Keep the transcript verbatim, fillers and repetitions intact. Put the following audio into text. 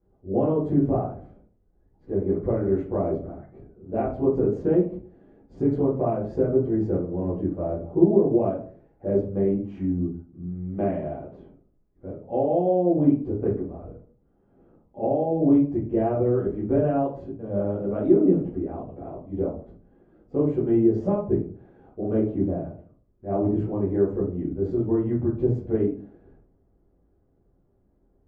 one oh two five. He's going to get a Predators prize pack. That's what's at stake. six one five, seven three seven, one oh two five. Who or what has made you mad? You've had all week to think about it. All week to gather. If you've been out uh, about, you don't even have to be out and about. You don't. Social media, something will make you mad. Now we just want to hear from you. This is where you participate